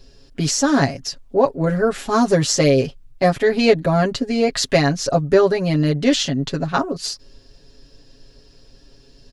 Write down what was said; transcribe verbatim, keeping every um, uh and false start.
Besides, what would her father say after he had gone to the expense of building an addition to the house?